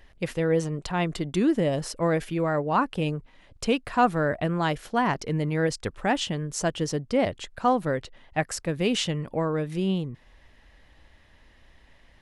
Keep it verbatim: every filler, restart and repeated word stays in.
If there isn't time to do this, or if you are walking, take cover and lie flat in the nearest depression, such as a ditch, culvert, excavation, or ravine.